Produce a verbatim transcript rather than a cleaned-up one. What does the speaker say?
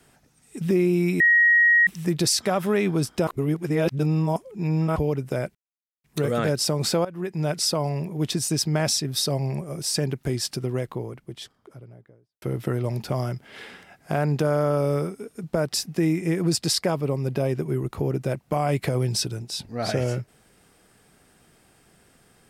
The the discovery was done with the not recorded that record, right. that song. So I'd written that song, which is this massive song, uh, centerpiece to the record, which I don't know goes for a very long time. And uh, but the it was discovered on the day that we recorded that by coincidence. Right. So,